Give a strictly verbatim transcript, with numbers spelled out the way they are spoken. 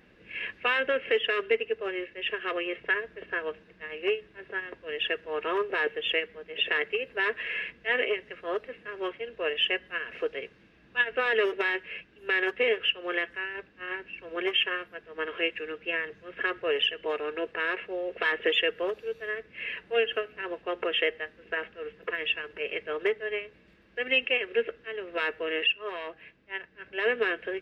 فردا سه‌شنبه دیگه با ریزش هوای سرد به سواحل دریای خزر، بارش باران، وزش باد شدید و در ارتفاعات سواحل بارش برف رو داریم. فردا علاوه بر این مناطق شمال غرب، غرب، شمال شرق و دامنه‌های جنوبی البرز هم بارش باران و برف و وزش باد رو دارن. بارش‌ها کماکان با شدت و ضعف تا روز پنجشنبه ادامه داره. ضمن اینکه امروز علاوه بر بارش‌ها در اغلب مناطق